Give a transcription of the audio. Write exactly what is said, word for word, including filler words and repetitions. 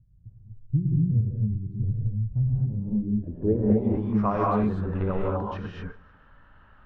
And bring the E five in the pale altitude.